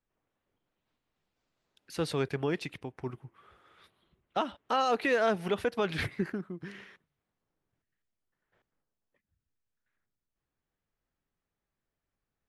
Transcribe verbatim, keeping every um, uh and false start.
Ça, ça aurait été moins éthique pour, pour le coup. Ah, ah, ok, ah, vous leur faites mal. du coup.